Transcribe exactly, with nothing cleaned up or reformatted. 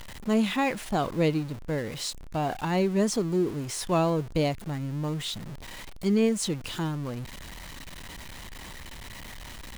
My heart felt ready to burst, but I resolutely swallowed back my emotion and answered calmly,